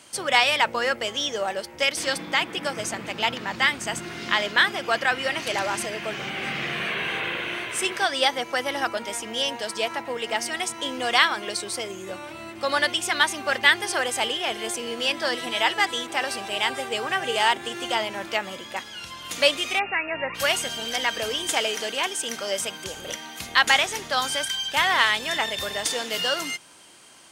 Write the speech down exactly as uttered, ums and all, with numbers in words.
Subraya el apoyo pedido a los tercios tácticos de Santa Clara y Matanzas, además de cuatro aviones de la base de Colombia. Cinco días después de los acontecimientos, ya estas publicaciones ignoraban lo sucedido. Como noticia más importante sobresalía el recibimiento del general Batista a los integrantes de una brigada artística de Norteamérica. veintitrés años después se funda en la provincia el editorial cinco de septiembre. Aparece entonces cada año la recordación de todo un